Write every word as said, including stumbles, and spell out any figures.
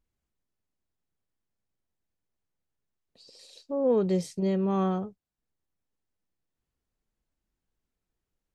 そうですね。まあ、